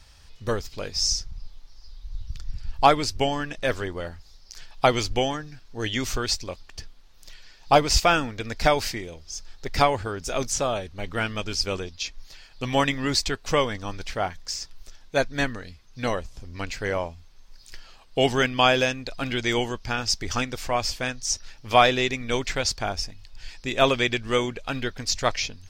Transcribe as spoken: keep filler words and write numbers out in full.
Birthplace. I was born everywhere. I was born where you first looked. I was found in the cow-fields, the cowherds outside my grandmother's village, the morning rooster crowing on the tracks, that memory north of Montreal. Over in Mailand, under the overpass behind the frost fence, violating no trespassing, the elevated road under construction,